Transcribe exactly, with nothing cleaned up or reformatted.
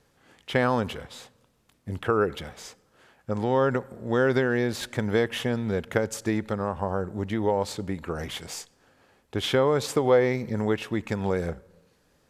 Challenge us, encourage us. And Lord, where there is conviction that cuts deep in our heart, would you also be gracious to show us the way in which we can live